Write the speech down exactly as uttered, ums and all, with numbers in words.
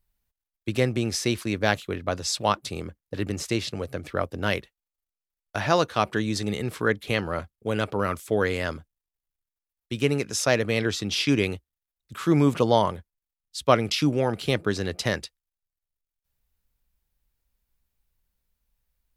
began being safely evacuated by the SWAT team that had been stationed with them throughout the night. A helicopter using an infrared camera went up around four a.m. Beginning at the site of Anderson's shooting, the crew moved along, spotting two warm campers in a tent.